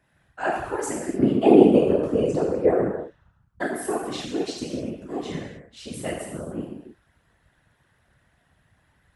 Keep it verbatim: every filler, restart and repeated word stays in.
Of course it could be anything that pleased over your unselfish wish to give me pleasure, she said slowly.